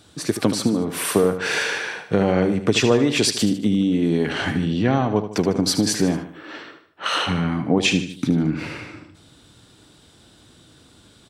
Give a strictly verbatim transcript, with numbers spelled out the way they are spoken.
Если в том смысле, в, э, и по-человечески, и, и я вот в этом смысле э, очень... Э,